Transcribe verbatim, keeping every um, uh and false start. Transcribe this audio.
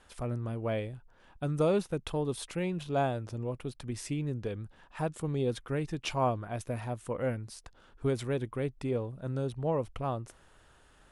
fell in my way, and those that told of strange lands and what was to be seen in them had for me as great a charm as they have for Ernst, who has read a great deal and knows more of plants.